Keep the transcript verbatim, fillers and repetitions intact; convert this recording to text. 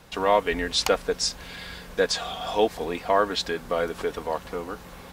Syrah vineyard, stuff that's that's hopefully harvested by the fifth of October.